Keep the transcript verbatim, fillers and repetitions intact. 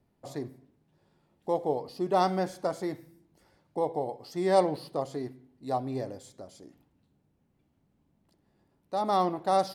koko sydämestäsi, koko sielustasi ja mielestäsi. Tämä on käsky